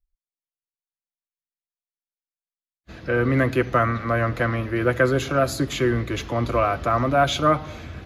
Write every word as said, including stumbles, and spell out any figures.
Mindenképpen nagyon kemény védekezésre lesz szükségünk és kontrollált támadásra.